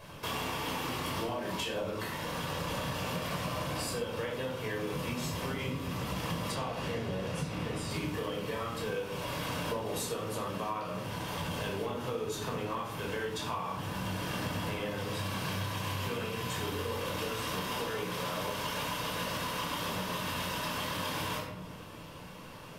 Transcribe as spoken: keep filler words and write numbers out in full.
water jug. Set up right down here with these three top inlets. You can see going down to bubble stones on bottom, and one hose coming off the very top and going into a little adjustable pouring valve.